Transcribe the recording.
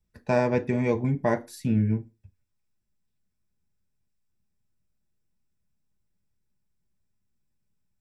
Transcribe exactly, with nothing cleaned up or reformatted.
Tá, vai ter algum impacto sim, viu?